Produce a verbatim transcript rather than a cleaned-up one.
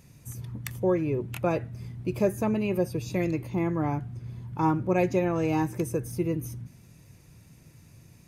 for you. But because so many of us are sharing the camera, um, what I generally ask is that students